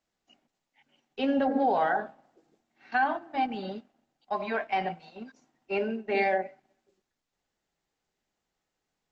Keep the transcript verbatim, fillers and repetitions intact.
In the war, how many of your enemies in there